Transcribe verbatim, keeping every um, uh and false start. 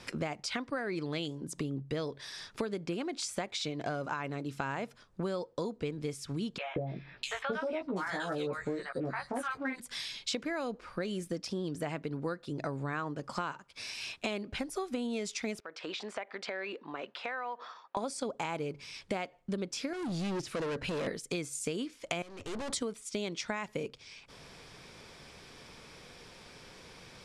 that temporary lanes being built for the damaged section of I ninety-five will open this weekend. The Philadelphia Inquirer reported in a press conference, Shapiro praised the teams that have been working around the clock. And Pennsylvania's Transportation Secretary, Mike Carroll, also added that the material used for the repairs is safe and able to withstand traffic.